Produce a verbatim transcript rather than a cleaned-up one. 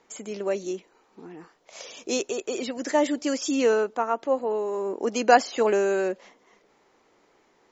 c'est des loyers. Voilà. Et, et, et je voudrais ajouter aussi euh, par rapport au, au débat sur le